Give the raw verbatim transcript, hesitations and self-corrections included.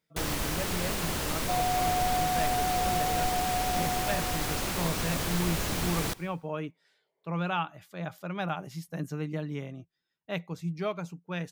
dove probabilmente è esperto in queste cose e lui è sicuro che prima o poi troverà e affermerà l'esistenza degli alieni. Ecco, si gioca su questo.